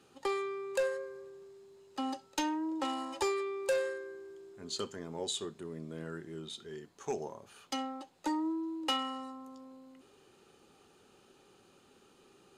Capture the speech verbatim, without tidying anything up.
And something I'm also doing there is a pull-off.